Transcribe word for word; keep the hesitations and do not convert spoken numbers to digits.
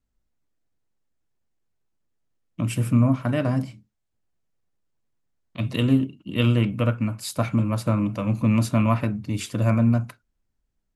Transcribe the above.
أنا شايف إن هو حلال عادي. أنت إيه اللي إيه اللي يجبرك إنك تستحمل؟ مثلا أنت ممكن مثلا واحد يشتريها منك